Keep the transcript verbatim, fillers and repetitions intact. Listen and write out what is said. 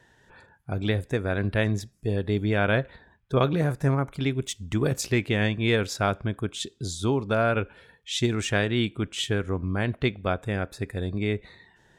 अगले हफ्ते Valentine's day भी आ रहा है, तो अगले हफ्ते हम आपके लिए कुछ डुएट्स लेके आएंगे और साथ में कुछ ज़ोरदार शेर व शायरी, कुछ रोमांटिक बातें आपसे करेंगे।